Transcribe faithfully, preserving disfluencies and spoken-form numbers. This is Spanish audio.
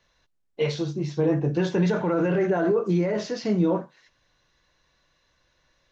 Eso es diferente. Entonces usted me hizo acordar de Rey Dalio y ese señor